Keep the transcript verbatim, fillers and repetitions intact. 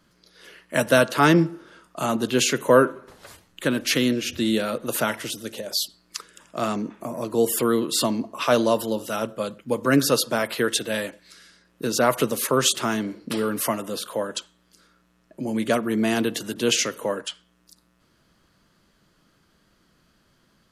At that time, uh, the district court kind of changed the uh, the factors of the case. Um, I'll go through some high level of that, but what brings us back here today is after the first time we were in front of this court, when we got remanded to the district court,